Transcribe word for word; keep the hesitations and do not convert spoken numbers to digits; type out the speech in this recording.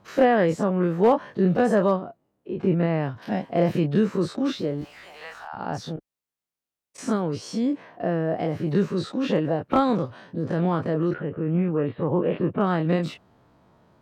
faire, et ça on le voit, de ne pas avoir été mère. Ouais. Elle a fait deux fausses couches et elle écrit des lettres à son sein aussi. Euh, elle a fait deux fausses couches, elle va peindre, notamment un tableau très connu où elle se, re... elle se peint elle-même